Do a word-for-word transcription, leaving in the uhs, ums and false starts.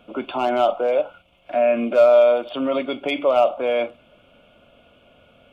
a good time out there, and uh, some really good people out there.